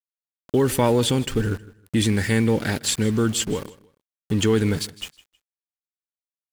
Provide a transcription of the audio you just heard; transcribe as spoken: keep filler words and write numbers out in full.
or follow us on Twitter using the handle at snowbirdswo. Enjoy the message.